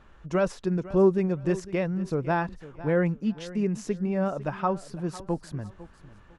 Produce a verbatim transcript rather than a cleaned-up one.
dressed in the clothing of this gens or that, wearing each the insignia of the house of his spokesman.